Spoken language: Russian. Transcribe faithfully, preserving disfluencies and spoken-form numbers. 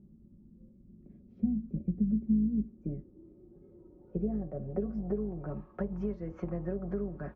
Счастье – это быть вместе, рядом, друг с другом, поддерживать всегда друг друга.